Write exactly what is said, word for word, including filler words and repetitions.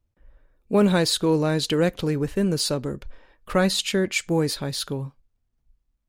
One high school lies directly within the suburb, Christ Church Boys High School.